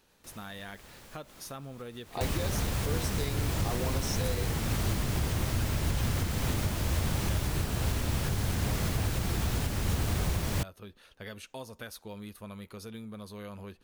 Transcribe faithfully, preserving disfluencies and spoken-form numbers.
használják. Hát számomra egyébként... I guess the first thing I want to say... Tehát, hogy legalábbis az a Tesco, ami itt van a mi közelünkben, az olyan, hogy